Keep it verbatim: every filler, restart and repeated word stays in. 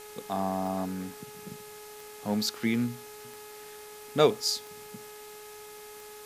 um, home screen notes.